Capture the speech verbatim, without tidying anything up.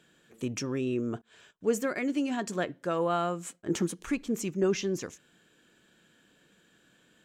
the dream. Was there anything you had to let go of in terms of preconceived notions or